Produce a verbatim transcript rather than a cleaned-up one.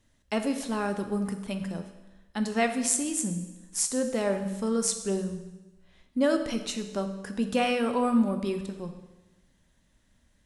Every flower that one could think of, and of every season, stood there in fullest bloom. No picture book could be gayer or more beautiful.